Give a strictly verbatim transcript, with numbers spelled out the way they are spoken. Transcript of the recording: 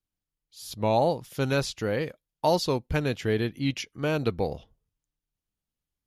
Small fenestrae also penetrated each mandible.